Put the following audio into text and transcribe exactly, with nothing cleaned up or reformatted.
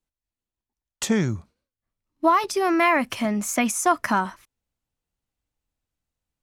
two. Why do Americans say soccer?